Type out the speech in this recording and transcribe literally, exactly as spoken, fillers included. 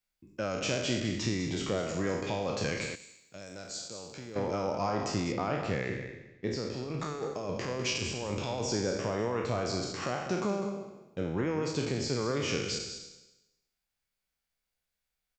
uh, ChatGPT describes Realpolitik, and that's spelled P O L I T I K. It's a political approach to foreign policy that prioritizes practical and realistic considerations